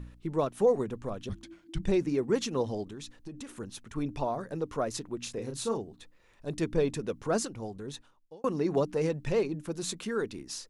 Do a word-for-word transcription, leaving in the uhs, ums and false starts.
He brought forward a project to pay the original holders the difference between par and the price at which they had sold, and to pay to the present holders only what they had paid for the securities.